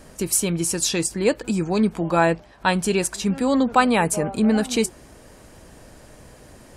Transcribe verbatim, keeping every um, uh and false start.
В семьдесят шесть лет его не пугает, а интерес к чемпиону понятен. Именно в честь